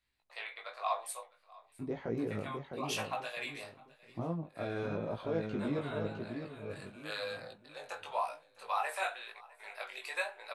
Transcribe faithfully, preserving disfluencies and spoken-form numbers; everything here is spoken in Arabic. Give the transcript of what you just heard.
تخيل يجيب لك العروسه، دي ده كده حقيقة كده دي برضه عشان حقيقة. حد غريب يعني. اه آه، آه، اخويا آه، انما الكبير آه، ال- اللي انت بتبقى بتبقى عارفها قبل- من قبل كده، من